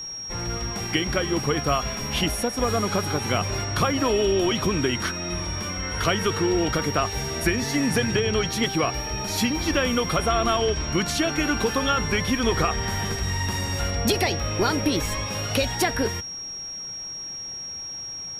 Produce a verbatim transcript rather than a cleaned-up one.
限界を超えた必殺技の数々がカイドウを追い込んでいく。海賊王をかけた全身全霊の一撃は新時代の風穴をぶち開けることができるのか。次回「ワンピース決着。